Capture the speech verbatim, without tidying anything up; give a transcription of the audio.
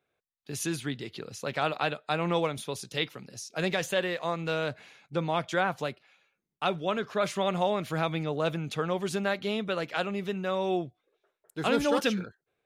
this is ridiculous. Like, I, I, I don't know what I'm supposed to take from this. I think I said it on the, the mock draft. Like, I want to crush Ron Holland for having eleven turnovers in that game, but like, I don't even know. There's I don't no even know structure. What to,